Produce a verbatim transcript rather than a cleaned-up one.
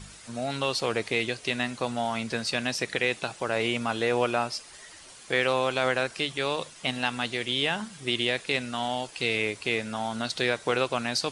mundo, sobre que ellos tienen como intenciones secretas por ahí, malévolas, pero la verdad que yo en la mayoría diría que no, que, que no, no estoy de acuerdo con eso,